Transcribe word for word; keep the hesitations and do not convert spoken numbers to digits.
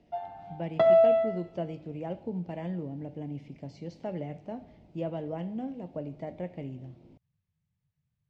Verifica el producte editorial comparant-lo amb la planificació establerta i avaluant-ne la qualitat requerida.